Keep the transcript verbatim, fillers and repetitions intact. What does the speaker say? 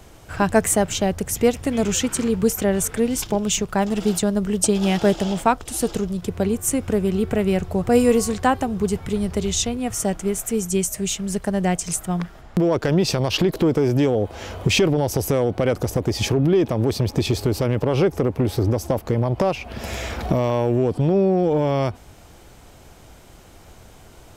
Ха. Как сообщают эксперты, нарушителей быстро раскрыли с помощью камер видеонаблюдения. По этому факту сотрудники полиции провели проверку. По ее результатам будет принято решение в соответствии с действующим законодательством. Была комиссия, нашли, кто это сделал. Ущерб у нас составил порядка ста тысяч рублей, там восемьдесят тысяч стоят сами прожекторы, плюс их доставка и монтаж. Вот. Ну,